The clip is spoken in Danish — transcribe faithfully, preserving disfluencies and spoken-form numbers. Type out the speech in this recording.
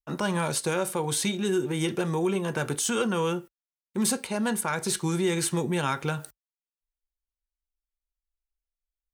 forandringer og større forudsigelighed ved hjælp af målinger, der betyder noget, jamen så kan man faktisk udvirke små mirakler.